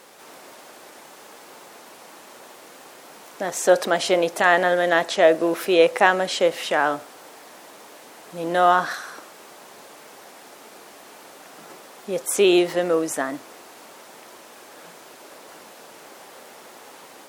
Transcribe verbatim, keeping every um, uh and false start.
לעשות מה שניתן על מנת שהגוף יהיה כמה שאפשר נינוח, יציב ומאוזן.